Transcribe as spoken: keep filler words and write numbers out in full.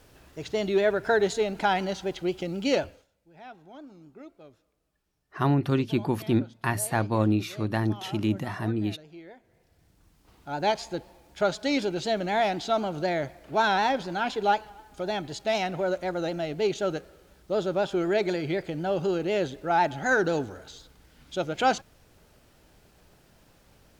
Extend to you every courtesy and kindness which we can give. We have one group of همونطوری که گفتیم عصبانی شدن کلید همه. Uh, that's the trustees of the seminary and some of their wives, and I should like for them to stand wherever they may be so that those of us who are regularly here can know who it is that rides herd over us. So if the trust